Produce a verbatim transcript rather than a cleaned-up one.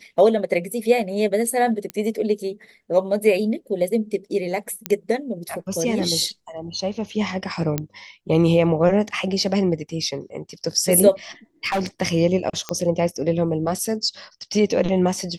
اول لما تركزي فيها ان هي مثلا بتبتدي تقول لك ايه، غمضي عينك ولازم تبقي ريلاكس جدا، ما بصي انا مش بتفكريش. انا مش شايفه فيها حاجه حرام. يعني هي مجرد حاجه شبه المديتيشن، انت بتفصلي، بالظبط. تحاولي تتخيلي الاشخاص اللي انت عايز تقولي لهم المسج، تبتدي تقولي المسج